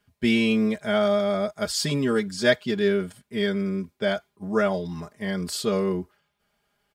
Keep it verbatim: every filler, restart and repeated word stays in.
being uh, a senior executive in that realm. And so